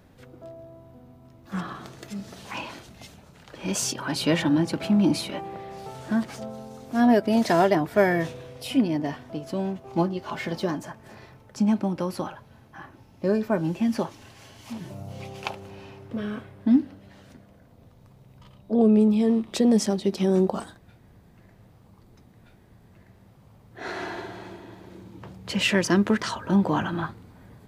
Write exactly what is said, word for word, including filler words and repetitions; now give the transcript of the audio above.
啊，哎呀，别喜欢学什么就拼命学，啊！妈妈又给你找了两份去年的理综模拟考试的卷子，今天不用都做了啊，留一份明天做。嗯、妈，嗯，我明天真的想去天文馆。这事儿咱不是讨论过了吗？